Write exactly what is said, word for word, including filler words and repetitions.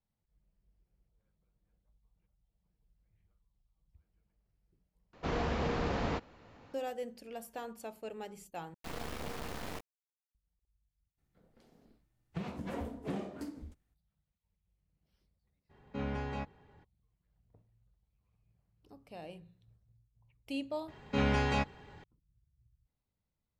Là dentro la stanza a forma di stanza. Ok. Tipo?